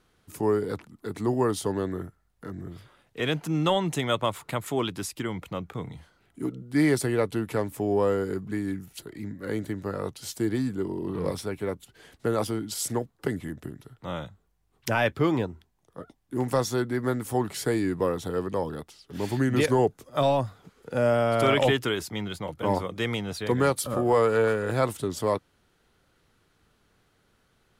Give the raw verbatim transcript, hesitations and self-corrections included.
får ett, ett lår som en, en... Är det inte någonting med att man kan få lite skrumpnad pung? Jo, det är säkert att du kan få eh, bli in, inte imponerad, steril och, mm. och säkert att, men alltså snoppen krymper inte. Nej. Nej, pungen. Jo, fast det, men folk säger ju bara så här överlag att man får mindre det, snopp. Ja. Uh, Större klitoris, och, mindre snopp. Ja. Så. Det är minnesregeln. De möts på uh, hälften så att